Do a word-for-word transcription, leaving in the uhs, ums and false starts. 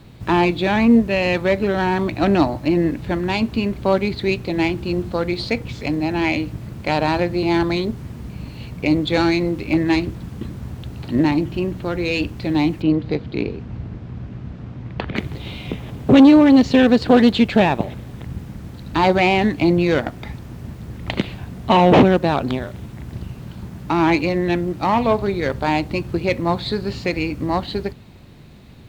I joined the regular army, oh no, in from nineteen forty-three to nineteen forty-six, and then I got out of the army and joined in ni- nineteen forty-eight to nineteen fifty-eight. When you were in the service, where did you travel? Iran and Europe. Oh, where about in Europe? Uh, in um, all over Europe. I think we hit most of the city, most of the